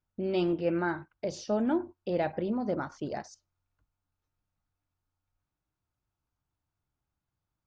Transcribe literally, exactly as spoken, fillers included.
Nenguemá Esono era primo de Macías.